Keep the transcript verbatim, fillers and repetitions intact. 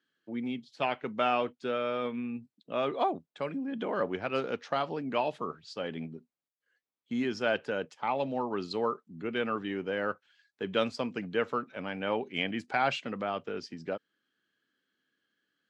we need to talk about um, uh, oh Tony Leodora. We had a, a traveling golfer sighting. That he is at uh, Talamore Resort. Good interview there. They've done something different, and I know Andy's passionate about this. He's got